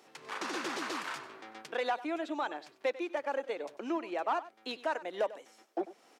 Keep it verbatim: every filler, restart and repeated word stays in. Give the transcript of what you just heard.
Relaciones humanas, Pepita Carretero, Nuria Abad y Carmen López.